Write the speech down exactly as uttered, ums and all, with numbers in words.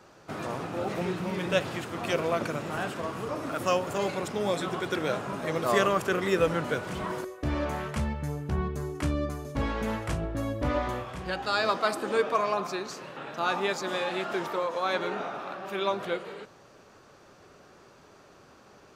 Hún, hún myndi ekki sko gera lakar hérna. En þá, þá var bara að snúa og setja betur við það. Ég meina þér á eftir að líða mun betur. Hérna æfa bestu hlaupara landsins. Það er hér sem við hittumst og, og æfum fyrir langhlaup.